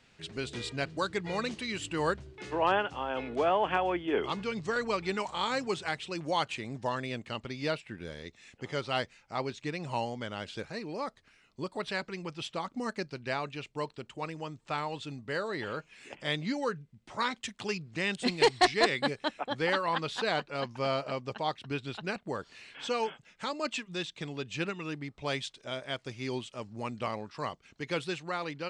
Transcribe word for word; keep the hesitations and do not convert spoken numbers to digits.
Business Network. Good morning to you, Stuart. Brian, I am well. How are you? I'm doing very well. You know, I was actually watching Varney and Company yesterday because I, I was getting home and I said, hey, look, look what's happening with the stock market. The Dow just broke the twenty-one thousand barrier, and you were practically dancing a jig there on the set of uh, of the Fox Business Network. So how much of this can legitimately be placed uh, at the heels of one Donald Trump? Because this rally does